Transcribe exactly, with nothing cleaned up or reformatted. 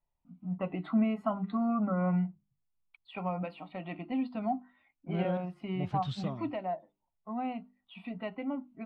taper tous mes symptômes euh, sur, euh, bah, sur ChatGPT justement. Et Ouais, ouais. euh, On c'est, fait enfin, tout ça, du coup, hein. t'as la, ouais, tu fais, t'as tellement